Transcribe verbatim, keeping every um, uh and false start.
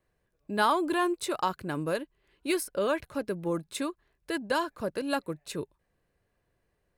نَو گرَٛنٛد چھُ اَکھ نَمبر یُس ٲٹھ کھۄتہٕ بۆڈ چھُ تہٕ دَہ کھۄتہٕ لۄکُٹ چھُ۔